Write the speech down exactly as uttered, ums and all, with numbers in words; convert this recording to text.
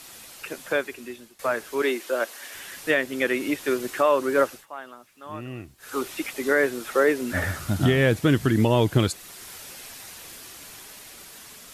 perfect conditions to play footy. So the only thing you got to get used to is the cold. We got off the plane last night. Mm. It was six degrees. It was freezing. Yeah, it's been a pretty mild kind of